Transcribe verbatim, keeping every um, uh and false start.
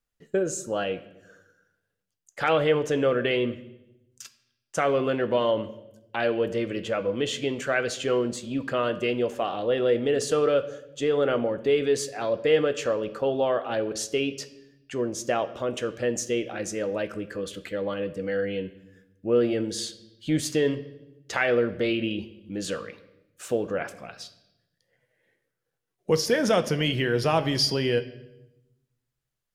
It's like Kyle Hamilton, Notre Dame, Tyler Linderbaum, Iowa, David Ojabo, Michigan, Travis Jones, UConn, Daniel Fa'alele, Minnesota, Jalen Armour-Davis, Alabama, Charlie Kolar, Iowa State, Jordan Stout, punter, Penn State, Isaiah Likely, Coastal Carolina, Demarion Williams, Houston, Tyler Beatty, Missouri. Full draft class. What stands out to me here is obviously a